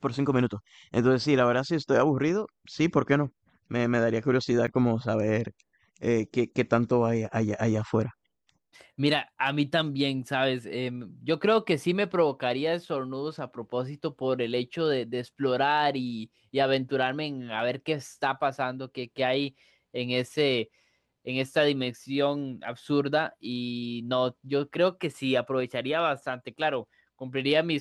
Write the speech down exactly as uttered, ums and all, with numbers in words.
por cinco minutos. Entonces, sí, la verdad, si estoy aburrido, sí, ¿por qué no? Me, me daría curiosidad como saber eh, qué, qué tanto hay allá, allá afuera. Mira, a mí también, ¿sabes? Em, yo creo que sí me provocaría estornudos a propósito por el hecho de, de explorar y, y aventurarme en a ver qué está pasando, qué, qué hay en ese, en esta dimensión absurda. Y no, yo creo que sí aprovecharía bastante, claro, cumpliría mi